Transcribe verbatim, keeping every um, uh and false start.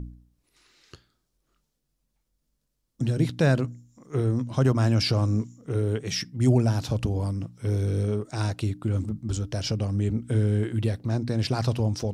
Ugye a Richter ö, hagyományosan ö, és jól láthatóan ö, áll ki különböző társadalmi ö, ügyek mentén, és láthatóan